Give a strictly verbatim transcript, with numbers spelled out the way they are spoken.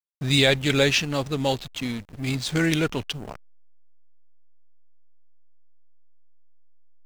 The adulation of the multitude means very little to one.